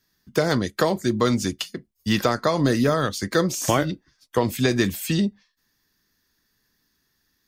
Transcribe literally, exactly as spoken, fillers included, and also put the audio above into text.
temps, mais contre les bonnes équipes, il est encore meilleur. C'est comme si, ouais. contre Philadelphie,